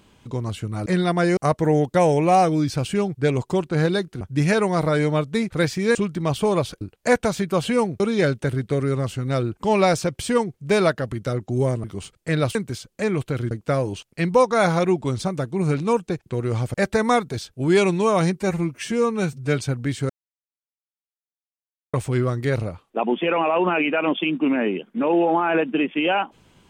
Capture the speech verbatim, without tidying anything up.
nacional. En la mayoría ha provocado la agudización de los cortes eléctricos, dijeron a Radio Martí residentes en las últimas horas. Esta situación ocurría el territorio nacional, con la excepción de la capital cubana, en las en los territorios afectados. En Boca de Jaruco, en Santa Cruz del Norte, este martes hubieron nuevas interrupciones del servicio de fue Iván Guerra. La pusieron a la una, la quitaron cinco y media. No hubo más electricidad.